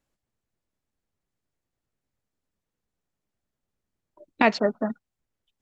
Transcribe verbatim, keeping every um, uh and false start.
আচ্ছা আচ্ছা।